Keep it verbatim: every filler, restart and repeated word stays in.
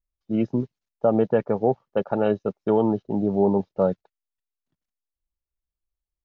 schließen, damit der Geruch der Kanalisation nicht in die Wohnung steigt.